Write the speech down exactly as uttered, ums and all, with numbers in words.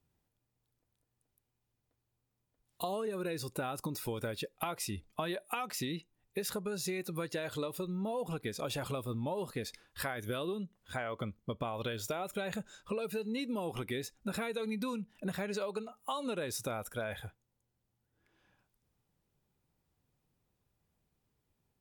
Al jouw resultaat komt voort uit je actie. Al je actie is gebaseerd op wat jij gelooft dat mogelijk is. Als jij gelooft dat het mogelijk is, ga je het wel doen. Ga je ook een bepaald resultaat krijgen. Geloof je dat het niet mogelijk is, dan ga je het ook niet doen. En dan ga je dus ook een ander resultaat krijgen.